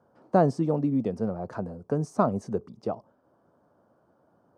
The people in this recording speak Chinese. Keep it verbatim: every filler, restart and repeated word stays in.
但是用利率点阵图来看呢，跟上一次的比较，